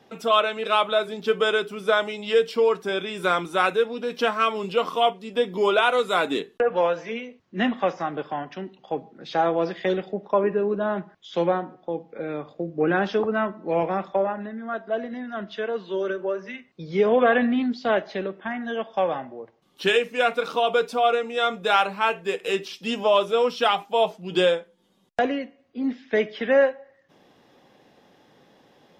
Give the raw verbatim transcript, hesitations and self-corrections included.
طارمی قبل از اینکه بره تو زمین یه چرت ریزم زده بوده که همونجا خواب دیده گله رو زده. بازی نمیخواستم بخوام چون خب شب بازی خیلی خوب خوابیده بودم، صبحم خب خوب بلند شده بودم، واقعا خوابم نمیومد، ولی نمیدونم چرا ظهر بازی یهو برای نیم ساعت چهل و پنج دقیقه خوابم برد. کیفیت خواب طارمی هم در حد اچ دی واضح و شفاف بوده، ولی این فکره